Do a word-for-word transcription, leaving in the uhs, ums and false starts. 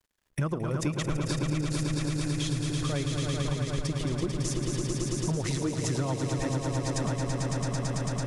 In other words, each man is used to pray particular weaknesses, and what his weaknesses are will depend on his type.